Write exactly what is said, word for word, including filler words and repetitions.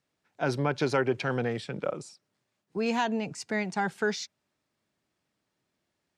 as much as our determination does. We had an experience, our first